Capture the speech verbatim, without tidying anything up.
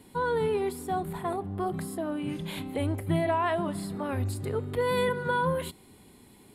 All of your self-help books so you'd think that I was smart. Stupid emotion.